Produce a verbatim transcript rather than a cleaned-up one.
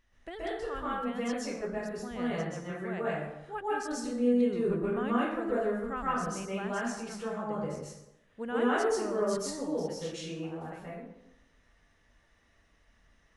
Bent upon advancing Rebecca's plans in every way, what must Amelia do but remind her brother of her promise made last Easter holidays? When I was a girl at school, said she, laughing,